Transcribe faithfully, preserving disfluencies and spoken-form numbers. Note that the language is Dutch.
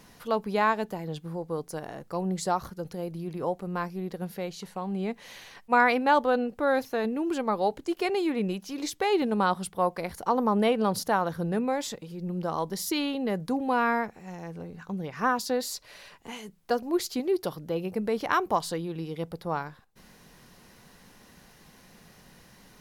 Afgelopen jaren, tijdens bijvoorbeeld uh, Koningsdag, dan treden jullie op en maken jullie er een feestje van hier. Maar in Melbourne, Perth, uh, noem ze maar op, die kennen jullie niet. Jullie spelen normaal gesproken echt allemaal Nederlandstalige nummers. Je noemde al De Scene, uh, Doe Maar, uh, André Hazes. Uh, dat moest je nu toch, denk ik, een beetje aanpassen, jullie repertoire.